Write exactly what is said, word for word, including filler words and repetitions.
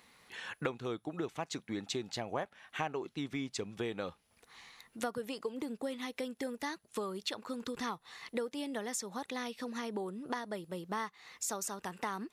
đồng thời cũng được phát trực tuyến trên trang web hanoitv chấm vn. Và quý vị cũng đừng quên hai kênh tương tác với Trọng Khương Thu Thảo. Đầu tiên đó là số hotline không hai bốn ba bảy bảy ba sáu sáu tám tám